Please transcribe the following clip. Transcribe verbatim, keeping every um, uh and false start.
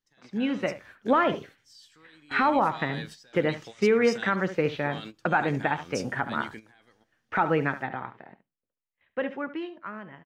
music, life. How often did a serious conversation about investing come up? Probably not that often. But if we're being honest,